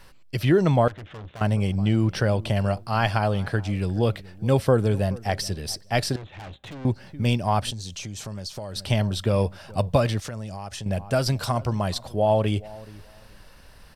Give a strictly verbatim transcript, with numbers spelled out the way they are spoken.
If you're in the market for finding a new trail camera, I highly encourage you to look no further than Exodus. Exodus has two main options to choose from as far as cameras go. A budget-friendly option that doesn't compromise quality,